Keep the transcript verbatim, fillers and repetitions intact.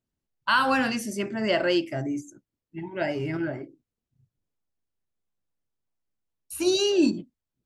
Ah, bueno, listo, siempre diarreica, listo. Déjalo ahí, déjalo ahí. Sí,